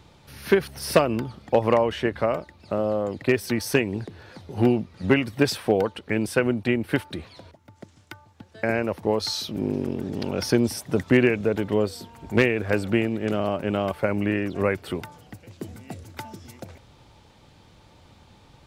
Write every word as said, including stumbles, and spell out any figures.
fifth son of Rao Shekha, uh, Kesari Singh, who built this fort in seventeen fifty. And of course, mm, since the period that it was made has been in our, in our family right through.